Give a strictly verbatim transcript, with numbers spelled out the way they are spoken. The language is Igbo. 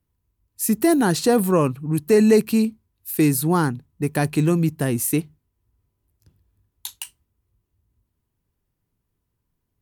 Site na Chevron rute Lekki Phase one dịka kilomita ise.